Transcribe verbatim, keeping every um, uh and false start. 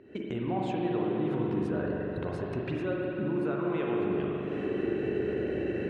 est mentionné dans le livre d'Ésaïe. Dans cet épisode, nous allons y revenir.